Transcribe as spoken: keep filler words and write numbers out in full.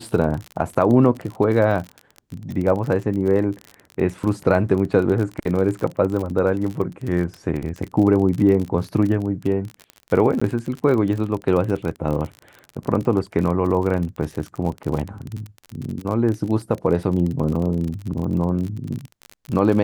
frustra. Hasta uno que juega, digamos, a ese nivel, es frustrante muchas veces que no eres capaz de mandar a alguien porque se, se cubre muy bien, construye muy bien. Pero bueno, ese es el juego y eso es lo que lo hace retador. De pronto los que no lo logran, pues es como que, bueno, no les gusta por eso mismo, no, no, no, no le